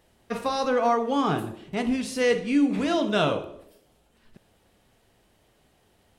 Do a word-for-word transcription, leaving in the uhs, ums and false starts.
and Father are one, and who said, you will know.